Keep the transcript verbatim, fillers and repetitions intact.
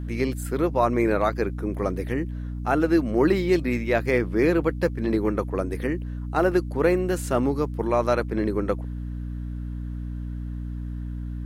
சிறுபான்மையினராக இருக்கும் குழந்தைகள் அல்லது மொழியியல் ரீதியாக வேறுபட்ட பின்னணி கொண்ட குழந்தைகள் அல்லது குறைந்த சமூக பொருளாதார பின்னணி கொண்ட